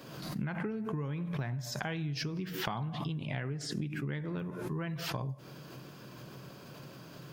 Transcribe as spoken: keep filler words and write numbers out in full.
Naturally growing plants are usually found in areas with regular rainfall.